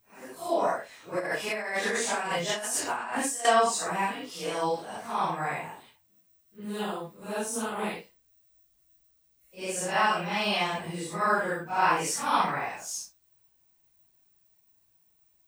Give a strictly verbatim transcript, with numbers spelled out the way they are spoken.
The court, where characters trying to justify themselves for having killed a comrade. No, that's not right. It's about a man who's murdered by his comrades.